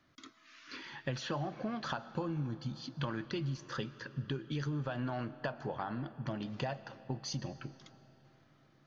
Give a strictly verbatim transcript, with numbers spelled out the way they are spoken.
Elle se rencontre à Ponnmutty dans le T-district de Thiruvananthapuram dans les Ghats occidentaux.